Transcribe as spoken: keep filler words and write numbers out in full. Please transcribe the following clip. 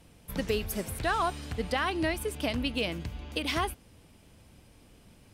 The beeps have stopped, the diagnosis can begin. It has